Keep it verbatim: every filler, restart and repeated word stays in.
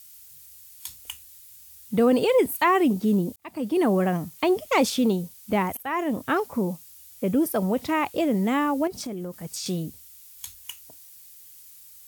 Da wani irin tsarin gini aka gina wurin? An gina shi ne da tsarin Angkor da dutsen wuta irin na wancan lokaci.